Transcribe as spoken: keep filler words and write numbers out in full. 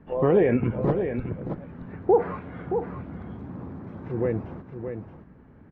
Brilliant, brilliant. Woo, woo. We win, we win.